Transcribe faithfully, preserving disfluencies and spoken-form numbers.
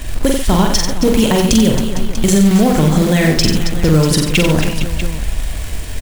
With thought, with the ideal, is immortal hilarity, the rose of joy.